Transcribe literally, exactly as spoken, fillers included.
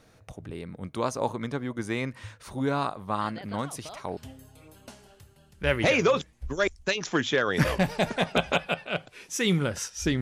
Problem. Und du hast auch im Interview gesehen, früher waren neunzig Tauben. Hey, those great. Thanks for sharing them. Seamless. Seamless.